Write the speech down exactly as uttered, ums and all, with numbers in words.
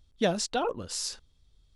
Yes, doubtless.